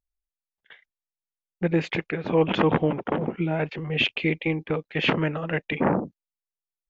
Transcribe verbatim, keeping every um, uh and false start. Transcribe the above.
The district is also home to a large Meskhetian Turkish minority.